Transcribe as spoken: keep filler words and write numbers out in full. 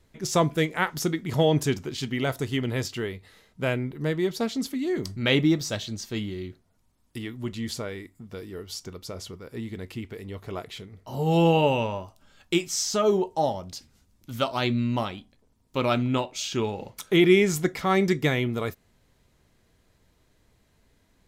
something absolutely haunted that should be left to human history, then maybe Obsession's for you. Maybe Obsession's for you. you would you say that you're still obsessed with it? Are you going to keep it in your collection? Oh, it's so odd that I might, but I'm not sure. It is the kind of game that I